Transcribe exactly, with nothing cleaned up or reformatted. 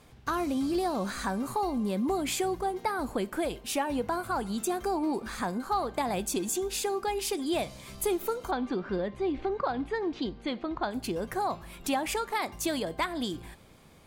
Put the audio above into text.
二零一六韩后年末收官大回馈，十二月八号宜家购物，韩后带来全新收官盛宴，最疯狂组合，最疯狂赠品，最疯狂折扣，只要收看就有大礼。